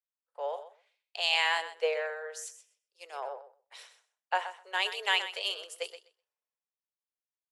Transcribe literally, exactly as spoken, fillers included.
and there's, you know, uh, ninety-nine things that